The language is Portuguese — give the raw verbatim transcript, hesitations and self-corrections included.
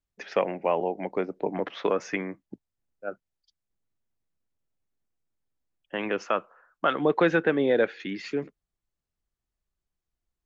Tipo, só um vale alguma coisa para uma pessoa assim. É engraçado. Mano, uma coisa também era fixe.